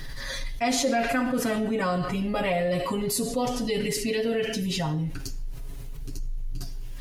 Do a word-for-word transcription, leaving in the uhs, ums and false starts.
Esce dal campo sanguinante in barella e con il supporto del respiratore artificiale.